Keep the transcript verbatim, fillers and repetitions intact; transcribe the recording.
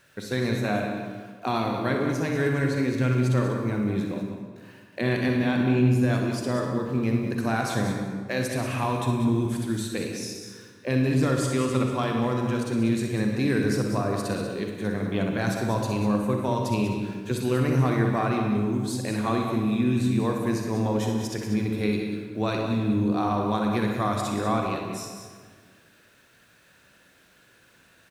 We're saying is that uh, right when the second grade winter sing is done, we start working on the musical. And, and that means that we start working in the classroom as to how to move through space. And these are skills that apply more than just in music and in theater. This applies to if you're going to be on a basketball team or a football team, just learning how your body moves and how you can use your physical motions to communicate what you uh, want to get across to your audience.